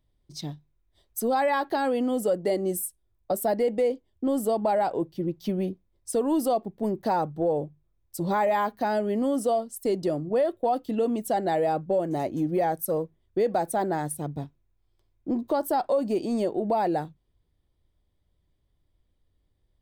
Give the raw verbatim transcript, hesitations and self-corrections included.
Tụgharịa aka nri n'ụzọ Dennis Ọsadebe n'ụzọ gbara okirikiri, soro ụzọ ọpụpụ nke abụọ, tụgharịa aka nri n'ụzọ Stadium wee kwọọ kilomita narị abụọ na iri atọ wee bata na Asaba. Ngụkọta oge ịnya ụgbọala